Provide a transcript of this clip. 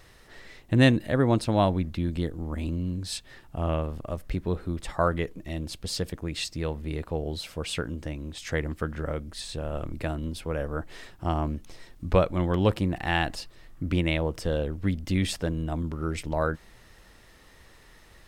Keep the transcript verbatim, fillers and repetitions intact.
And then every once in a while, we do get rings of of people who target and specifically steal vehicles for certain things, trade them for drugs, uh, guns, whatever. Um, but when we're looking at being able to reduce the numbers large,